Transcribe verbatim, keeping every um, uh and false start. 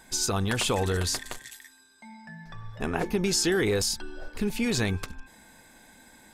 on your shoulders. And that can be serious, confusing,